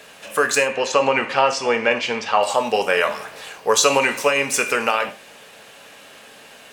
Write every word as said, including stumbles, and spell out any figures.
For example, someone who constantly mentions how humble they are, or someone who claims that they're not